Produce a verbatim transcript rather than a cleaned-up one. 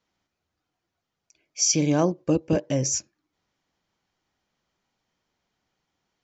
сериал ппс